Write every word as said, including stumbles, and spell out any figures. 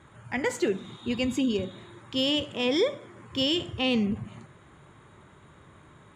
Understood? You can see here K L K N.